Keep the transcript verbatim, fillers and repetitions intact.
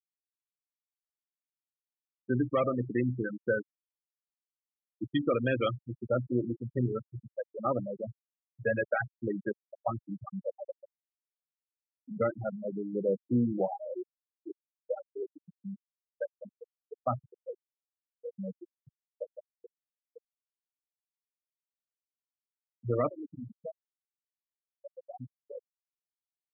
So this rod on Nicodemus says, if you've got a measure which is absolutely continuous, if you take another measure, then it's actually just a function times another measure. You don't have measures that are too wide, which is absolutely continuous. That's the function of measures. There are other Nicodemus